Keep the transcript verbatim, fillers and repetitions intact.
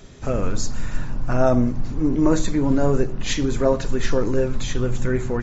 pose. Um, most of you will know that she was relatively short-lived. She lived thirty-four